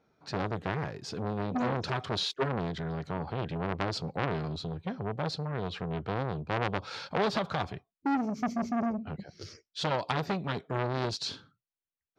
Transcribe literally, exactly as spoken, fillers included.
to other guys. I mean, they go and talk to a store manager like, "Oh, hey, do you want to buy some Oreos?" And like, "Yeah, we'll buy some Oreos from you, Bill," and blah, blah, blah. "Oh, let's have coffee." Okay. So I think my earliest